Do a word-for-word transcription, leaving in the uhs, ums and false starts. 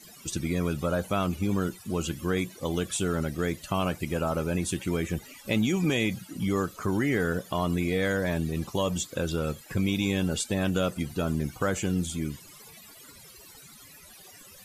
to begin with, but I found humor was a great elixir and a great tonic to get out of any situation. And you've made your career on the air and in clubs as a comedian, a stand-up. You've done impressions. You've